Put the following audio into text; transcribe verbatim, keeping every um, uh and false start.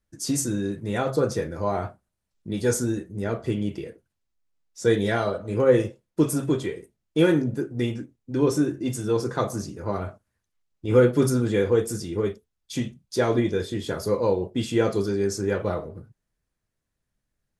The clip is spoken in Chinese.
其实你要赚钱的话，你就是你要拼一点，所以你要你会不知不觉，因为你的你如果是一直都是靠自己的话，你会不知不觉会自己会去焦虑的去想说，哦，我必须要做这件事，要不然我